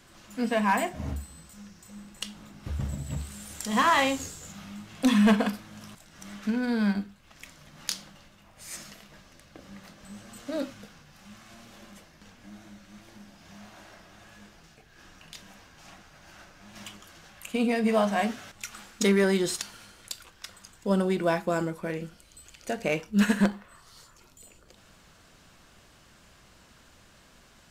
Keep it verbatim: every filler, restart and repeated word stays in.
And say hi. Say hi. Mmm. Mm. Can you hear the people outside? They really just want to weed whack while I'm recording. It's okay.